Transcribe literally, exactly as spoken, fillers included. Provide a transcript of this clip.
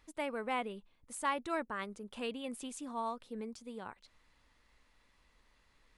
As they were ready, the side door banged and Katie and Cece Hall came into the yard.